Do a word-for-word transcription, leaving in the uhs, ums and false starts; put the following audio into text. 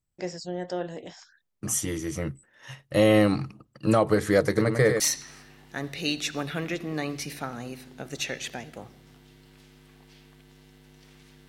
que se sueña todos los días. Sí, sí, sí. Em, no, pues fíjate que me quedé. And page one hundred ninety-five of the Church Bible.